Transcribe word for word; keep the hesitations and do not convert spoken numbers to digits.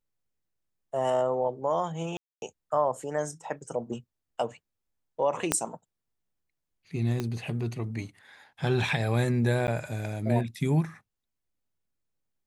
آه والله. اه، في ناس بتحب تربيه قوي. هو رخيص عامة. في ناس بتحب تربيه. هل الحيوان ده آه، من اه. الطيور؟